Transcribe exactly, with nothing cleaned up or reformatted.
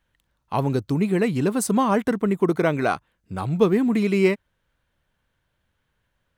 அவங்க துணிகள இலவசமா ஆல்டர் பண்ணி கொடுக்கறாங்களா, நம்பவே முடியலையே!